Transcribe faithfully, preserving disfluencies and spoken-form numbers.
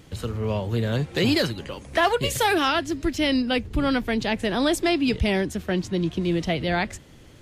sort of a role, you know. But he does a good job. That would yeah. be so hard to pretend, like, put on a French accent, unless maybe your yeah. parents are French and then you can imitate their accent.